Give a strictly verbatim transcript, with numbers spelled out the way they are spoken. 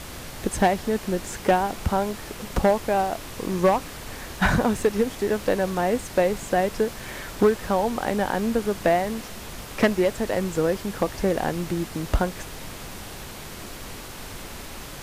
bezeichnet mit Ska, Punk, Polka, Rock. Außerdem steht auf deiner MySpace-Seite, wohl kaum eine andere Band kann derzeit einen solchen Cocktail anbieten. Punk